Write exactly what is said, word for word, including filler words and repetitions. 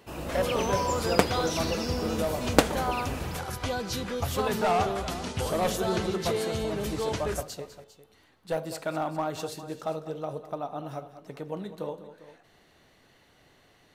আসলে এটা সরাসরি পাঠাচ্ছে যে হাদিস কানা মা আয়েশা সিদ্দিকা রাদিয়াল্লাহু তাআলা আনহা থেকে বর্ণিত।